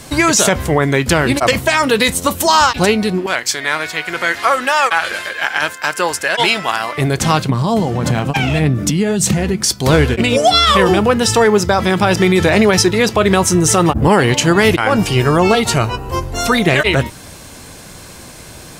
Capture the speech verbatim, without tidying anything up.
User. Except for when they don't. You know, they found it, it's the fly! Plane didn't work, so now they're taking a boat. Oh no! Uh, Abdul's dead. Meanwhile, in the Taj Mahal or whatever, and then Dio's head exploded. Me hey, remember when the story was about vampires? Me neither. Anyway, so Dio's body melts in the sunlight. Mario True Radio. One funeral later. Three days.